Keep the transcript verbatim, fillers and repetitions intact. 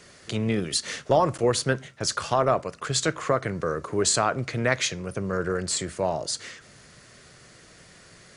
News. Law enforcement has caught up with Krista Kruckenberg, who was sought in connection with a murder in Sioux Falls.